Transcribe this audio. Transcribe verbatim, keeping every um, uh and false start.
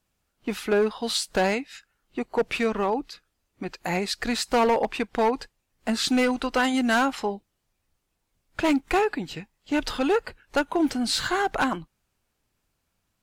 je vleugels stijf, je kopje rood, met ijskristallen op je poot en sneeuw tot aan je navel. Klein kuikentje, je hebt geluk, daar komt een schaap aan.